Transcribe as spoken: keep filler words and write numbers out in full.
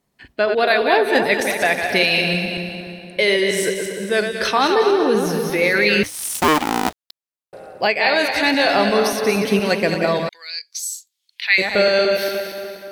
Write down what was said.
But what I wasn't expecting is the comedy was very subtle. Like, I was kind of almost thinking like a Mel Brooks type of